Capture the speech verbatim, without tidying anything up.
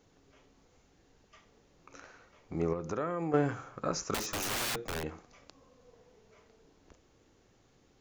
мелодрамы остросюжетные